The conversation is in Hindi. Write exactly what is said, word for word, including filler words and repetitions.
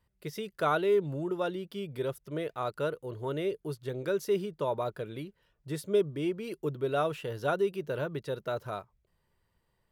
किसी काले मूंड़वाली की गिरफ़्त में आकर, उन्होंने, उस जंगल से ही तौबा कर ली, जिसमें बेबी ऊदबिलाव शहज़ादे की तरह बिचरता था